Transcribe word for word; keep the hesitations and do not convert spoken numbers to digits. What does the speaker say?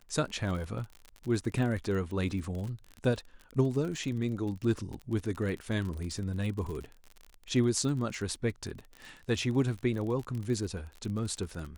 Such, however, was the character of Lady Vaughan, that, although she mingled little with the great families in the neighbourhood, she was so much respected that she would have been a welcome visitor to most of them.